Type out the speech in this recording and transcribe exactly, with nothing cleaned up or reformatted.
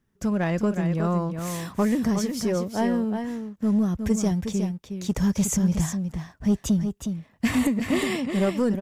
고통을 알거든요. 알거든요. 얼른 가십시오. 얼른 가십시오. 아유, 아유, 너무 아프지, 너무 아프지 않길, 않길 기도하겠습니다. 기도하겠습니다. 화이팅. 화이팅. 여러분